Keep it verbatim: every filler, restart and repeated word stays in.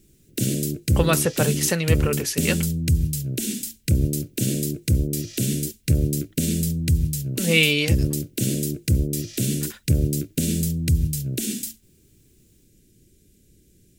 ¿Cómo haces para que ese anime progrese bien? Y...